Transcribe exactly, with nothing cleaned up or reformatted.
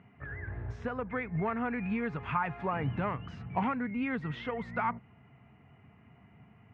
Celebrate one hundred years of high-flying dunks, one hundred years of showstopper